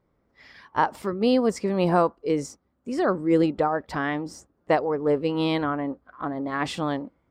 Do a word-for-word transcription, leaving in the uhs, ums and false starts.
Uh, for me, what's giving me hope is these are really dark times that we're living in on an on a national and